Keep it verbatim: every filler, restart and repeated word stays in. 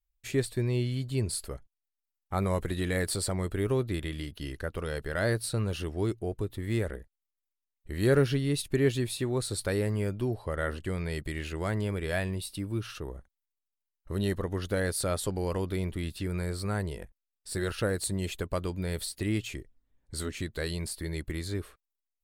общественное единство. Оно определяется самой природой религии, которая опирается на живой опыт веры. Вера же есть прежде всего состояние духа, рожденное переживанием реальности высшего. В ней пробуждается особого рода интуитивное знание, совершается нечто подобное встрече, звучит таинственный призыв.